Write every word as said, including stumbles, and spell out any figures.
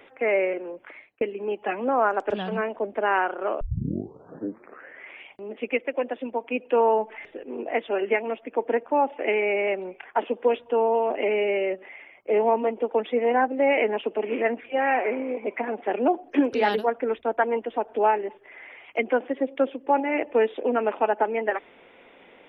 que, que limitan, ¿no?, a la persona claro. a encontrar. Si quieres te cuentas un poquito eso, el diagnóstico precoz eh, ha supuesto eh, un aumento considerable en la supervivencia eh, de cáncer, ¿no? Claro. Y al igual que los tratamientos actuales. Entonces esto supone pues una mejora también de la